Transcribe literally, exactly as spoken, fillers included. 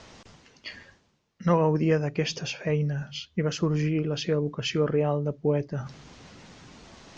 No gaudia d'aquestes feines i va sorgir la seva vocació real de poeta.